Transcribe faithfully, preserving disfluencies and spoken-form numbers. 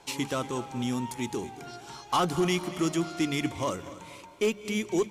শীতাতপ নিয়ন্ত্রিত আধুনিক প্রযুক্তি নির্ভর একটি